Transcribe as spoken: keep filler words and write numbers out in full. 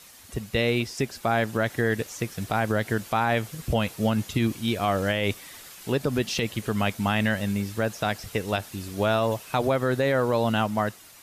today, six five record, six and five record, five point one two E R A. Little bit shaky for Mike Minor, and these Red Sox hit lefties well. However, they are rolling out Mart